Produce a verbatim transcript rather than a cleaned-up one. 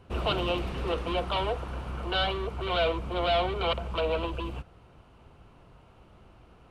twenty-eight to a vehicle, nine zero zero North Miami Beach.